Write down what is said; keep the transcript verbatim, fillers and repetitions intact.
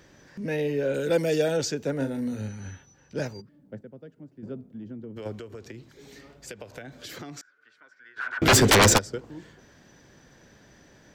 Mais euh, la meilleure, c'était Mme euh, Laroux. Ben, c'est important, je pense que les, autres, les gens doivent, doivent voter. C'est important, je pense. Puis je pense que les gens s'intéressent à ça.